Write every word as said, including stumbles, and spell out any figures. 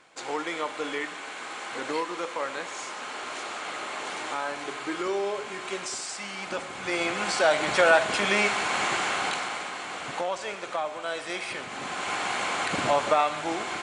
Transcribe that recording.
Holding up the lid, the door to the furnace, and below you can see the flames which are actually causing the carbonization of bamboo.